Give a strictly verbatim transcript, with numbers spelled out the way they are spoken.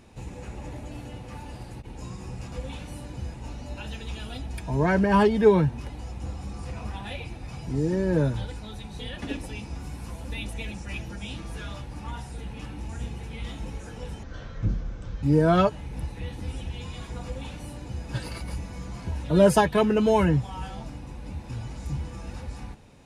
How's everything going? All right, man. How you doing? All right. Yeah. Another closing shift. Actually, Thanksgiving break for me, so possibly in the mornings again. Yep. Unless I come in the morning.